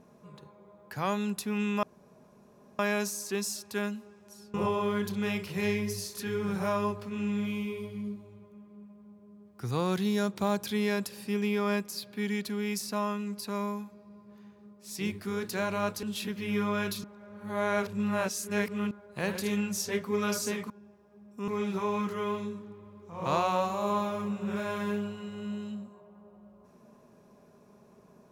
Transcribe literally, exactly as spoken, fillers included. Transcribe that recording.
Come to my, my assistance. Lord, make haste to help me. Gloria Patri et Filio et Spiritui Sancto, sicut erat in principio et nunc et in saecula saeculorum. Amen.